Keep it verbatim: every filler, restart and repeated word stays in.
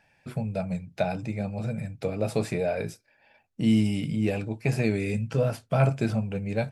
fundamental, digamos, en, en todas las sociedades y, y algo que se ve en todas partes, hombre. Mira,